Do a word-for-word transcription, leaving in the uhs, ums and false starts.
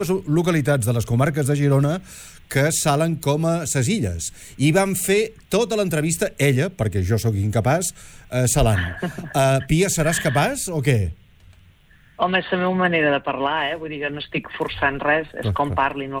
localitats de les comarques de Girona que salen com a ses illes. I van fer tota l'entrevista, ella, perquè jo sóc incapaç, eh, salant. Uh, Pia, seràs capaç o què? Home, és la meva manera de parlar, eh? Vull dir que no estic forçant res, és com parli, no